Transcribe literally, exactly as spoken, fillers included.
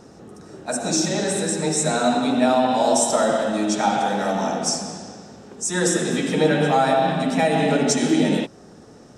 As cliche as this may sound, we now all start a new chapter in our lives. Seriously, if you commit a crime, you can't even go to juvie anymore.